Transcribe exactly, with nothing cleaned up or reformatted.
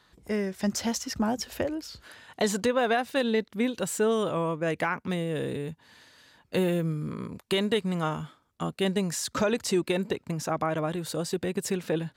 øh, fantastisk meget til fælles. Altså, det var i hvert fald lidt vildt at sidde og være i gang med øh, øh, gendækninger og gendæknings, kollektiv gendækningsarbejder var det jo så også i begge tilfælde.